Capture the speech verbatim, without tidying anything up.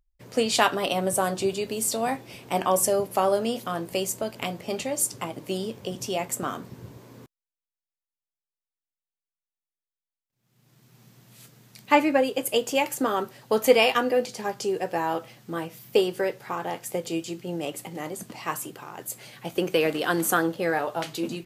Please shop my Amazon Jujubee store and also follow me on Facebook and Pinterest at The A T X Mom. Hi everybody, it's A T X Mom. Well, today I'm going to talk to you about my favorite products that Jujubee makes, and that is Passy Pods. I think they are the unsung hero of Jujubee